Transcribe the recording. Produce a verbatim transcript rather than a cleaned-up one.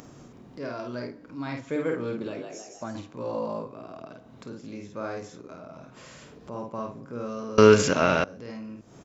Yeah, like my favorite will be like SpongeBob, uh, Totally Spies, uh, Powerpuff Girls, uh, then